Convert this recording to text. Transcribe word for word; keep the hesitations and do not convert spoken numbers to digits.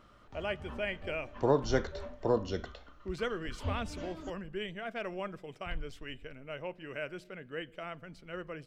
I'd like to thank uh, Project Project. Who's ever responsible for me being here. I've had a wonderful time this weekend, and I hope you have. It's been a great conference, and everybody's